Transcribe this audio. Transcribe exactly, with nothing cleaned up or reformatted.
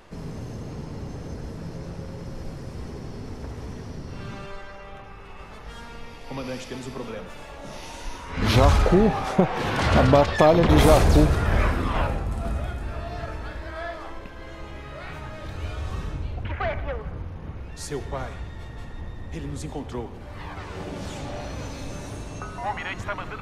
Comandante, temos um problema. Jakku. A batalha de Jakku. O que foi aquilo? Seu pai. Ele nos encontrou. O almirante está mandando